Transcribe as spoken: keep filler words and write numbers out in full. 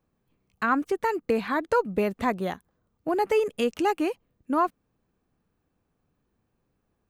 ᱟᱢ ᱪᱮᱛᱟᱱ ᱴᱮᱦᱟᱸᱴ ᱫᱚ ᱵᱮᱨᱛᱷᱟ ᱜᱮᱭᱟ, ᱚᱱᱟᱛᱮ ᱤᱧ ᱮᱠᱞᱟ ᱜᱮ ᱱᱚᱶᱟ